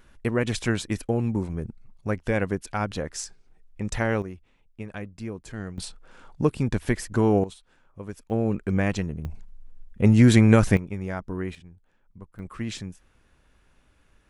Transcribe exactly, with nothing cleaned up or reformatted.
It registers its own movement, like that of its objects, entirely in ideal terms, looking to fix goals of its own imagining, and using nothing in the operation but concretions